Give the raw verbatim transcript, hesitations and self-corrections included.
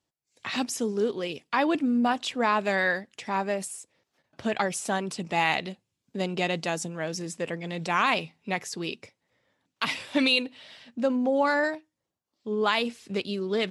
Absolutely. I would much rather Travis put our son to bed than get a dozen roses that are going to die next week. I mean, the more life that you live,